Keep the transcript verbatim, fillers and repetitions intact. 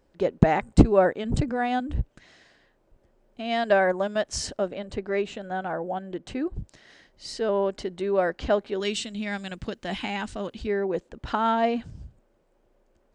get back to our integrand. And our limits of integration then are one to two. So to do our calculation here, I'm going to put the half out here with the pi.